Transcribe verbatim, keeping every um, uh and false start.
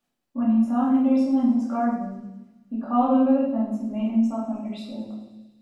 When he saw Henderson and his garden, he called over the fence and made himself understood.